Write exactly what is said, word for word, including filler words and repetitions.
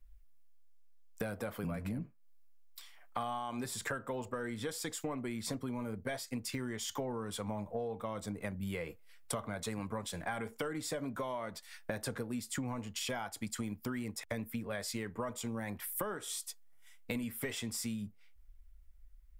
Yeah, definitely mm-hmm. like him. Um, this is Kirk Goldsberry. He's just six one, but he's simply one of the best interior scorers among all guards in the N B A. Talking about Jalen Brunson. Out of thirty-seven guards that took at least two hundred shots between three and ten feet last year, Brunson ranked first in efficiency